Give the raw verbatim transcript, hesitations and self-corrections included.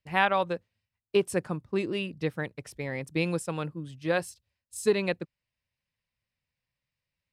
had all the, it's a completely different experience being with someone who's just sitting at the